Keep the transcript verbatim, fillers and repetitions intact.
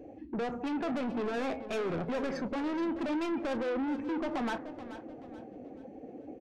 doscientos veintinueve euros, lo que supone un incremento de un cinco coma